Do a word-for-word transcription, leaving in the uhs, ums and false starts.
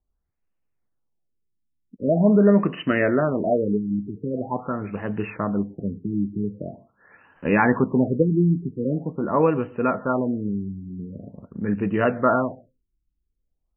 أنا الحمد لله ما كنتش ميال لها من الاول، يعني كنت أنا حتى مش بحب الشعب الفرنسي كده. يعني كنت مهتم بيهم في فرنسا في الاول، بس لا فعلا من الفيديوهات بقى.